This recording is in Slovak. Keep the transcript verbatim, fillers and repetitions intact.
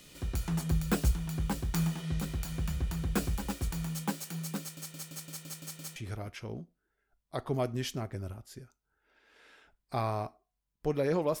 hráčov, ako má dnešná generácia. A podľa jeho vlastných